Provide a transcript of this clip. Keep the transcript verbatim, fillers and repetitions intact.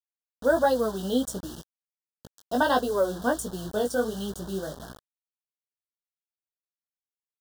we're right where we need to be. It might not be where we want to be, but it's where we need to be right now.